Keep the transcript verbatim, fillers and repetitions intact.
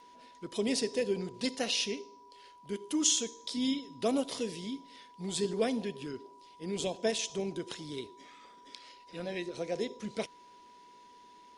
Le premier, c'était de nous détacher de tout ce qui, dans notre vie, nous éloigne de Dieu et nous empêche donc de prier. Et on avait regardé plus particulièrement